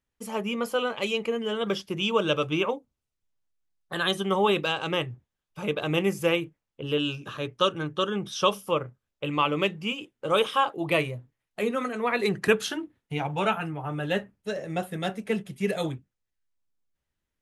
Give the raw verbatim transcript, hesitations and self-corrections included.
النزهه دي مثلا ايا كان اللي انا بشتريه ولا ببيعه، انا عايز ان هو يبقى امان. فهيبقى امان ازاي؟ اللي ال- هيضطر نضطر نشفر المعلومات دي رايحه وجايه. اي نوع من انواع الانكريبشن هي عباره عن معاملات ماثيماتيكال كتير قوي.